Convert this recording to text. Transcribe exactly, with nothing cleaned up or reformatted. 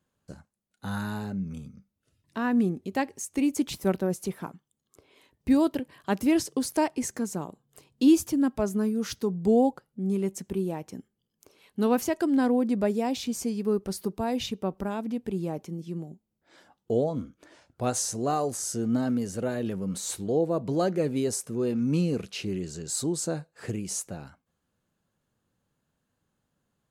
Аминь. Аминь. Итак, с тридцать четвёртого стиха. Петр отверз уста и сказал: «Истинно познаю, что Бог нелицеприятен, но во всяком народе, боящийся Его и поступающий по правде, приятен Ему. Он послал сынам Израилевым слово, благовествуя мир через Иисуса Христа».